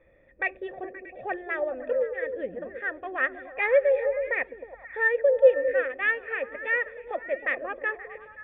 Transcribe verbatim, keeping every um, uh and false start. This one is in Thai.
บางทีคนคนเราอ่ะมันก็มีงานอื่นที่ต้องทำปะวะการที่จะทำแบบเฮ้ยคุณขิมค่ะได้ค่ะจะแก้หกเจ็ดแปดรอบเก้า